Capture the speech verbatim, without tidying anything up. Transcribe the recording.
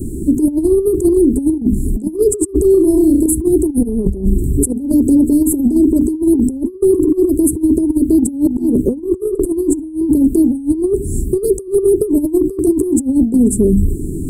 त्याने गाव गावाच्या सुद्धा वेळी अकस्मात आला होता. सगळ्या तालुका सरदार प्रतिमा ધોરીમાર્ગ પર અકસ્માતો માટે જવાબદાર ઓવરલોડ ખનિજ વહન કરતા વાહનો અને તેના માટે વહીવટી તંત્ર જવાબદાર છે.